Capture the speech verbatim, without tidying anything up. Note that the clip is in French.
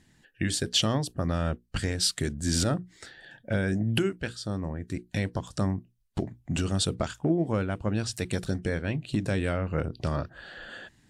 J'ai eu cette chance pendant presque dix ans. Euh, deux personnes ont été importantes pour, durant ce parcours. La première, c'était Catherine Perrin, qui est d'ailleurs euh, dans